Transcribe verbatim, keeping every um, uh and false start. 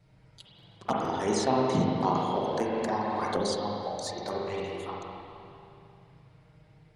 阿喺沙田白河的家買咗三磅士多啤梨返